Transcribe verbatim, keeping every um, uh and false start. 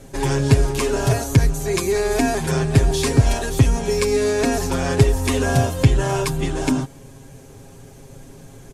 Goddamn killer, sexy, yeah. Goddamn she need to feel me, yeah. Body filler, filler, filler.